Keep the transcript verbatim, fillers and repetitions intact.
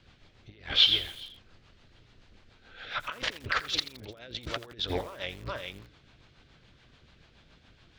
Yes. Yes. I think Christine Blasey Ford is lying. lying.